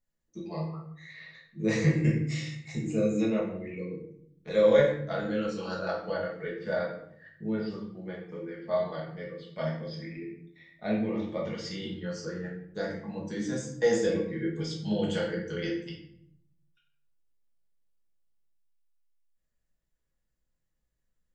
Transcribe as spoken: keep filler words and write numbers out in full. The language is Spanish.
tu mamá. Eso suena muy loco. Pero bueno, al menos ojalá puedan aprovechar vuestros momentos de fama, al menos para conseguir algunos patrocinios, oye, ya que como tú dices, es de lo que vive pues mucha gente hoy en día.